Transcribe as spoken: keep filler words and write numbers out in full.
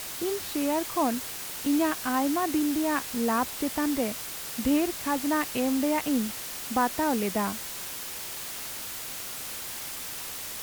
ᱤᱧ ᱥᱮᱭᱟᱨ ᱠᱷᱚᱱ ᱤᱧᱟᱹᱜ ᱟᱭᱢᱟ ᱫᱤᱱ ᱨᱮᱭᱟᱜ ᱞᱟᱵᱷ ᱪᱮᱛᱟᱱ ᱨᱮ ᱰᱷᱮᱨ ᱠᱷᱟᱡᱱᱟ ᱮᱢ ᱨᱮᱭᱟᱜ ᱤᱧ ᱵᱟᱛᱟᱣ ᱞᱮᱫᱟ ᱾